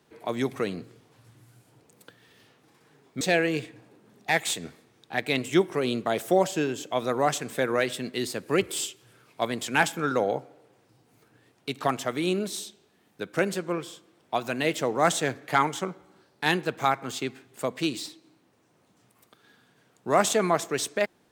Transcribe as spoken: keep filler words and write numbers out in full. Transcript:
of Ukraine. Military action against Ukraine by forces of the Russian Federation is a breach of international law. It contravenes the principles of the NATO-Russia Council and the Partnership for Peace. Russia must respect